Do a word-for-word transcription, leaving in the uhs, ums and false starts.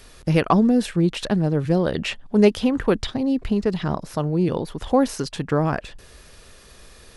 They had almost reached another village when they came to a tiny painted house on wheels with horses to draw it.